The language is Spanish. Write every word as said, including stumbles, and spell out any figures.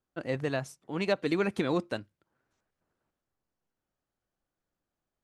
Es de las únicas películas que me gustan.